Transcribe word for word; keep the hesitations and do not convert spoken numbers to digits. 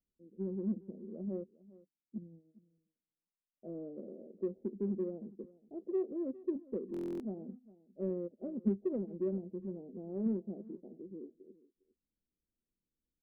我也很便宜，然后嗯呃就是就是这样子。啊，不过如果去北部的话，呃，哎，你去过南边吗？就是南南欧那块地方，就是